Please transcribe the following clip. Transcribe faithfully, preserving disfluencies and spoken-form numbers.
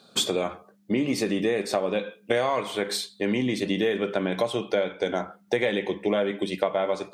millised ideed saavad reaalsuseks ja millised ideed võtame kasutajatena tegelikult tulevikus igapäevaselt